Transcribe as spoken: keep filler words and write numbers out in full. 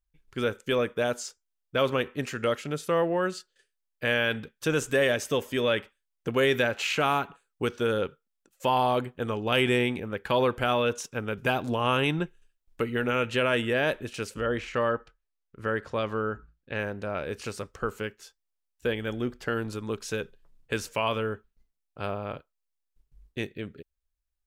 because I feel like that's that was my introduction to Star Wars. And to this day, I still feel like the way that's shot with the fog and the lighting and the color palettes and the, that line, but you're not a Jedi yet. It's just very sharp, very clever, and uh, it's just a perfect thing. And then Luke turns and looks at his father uh, in, in,